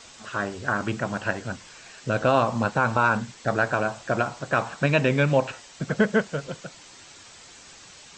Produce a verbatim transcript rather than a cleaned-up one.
ไทยอ่าบินกลับมาไทยก่อนแล้วก็มาสร้างบ้านกลับแล้วกลับแล้วกลับแล้วกลับไม่งั้นเดี๋ยวเงินหมด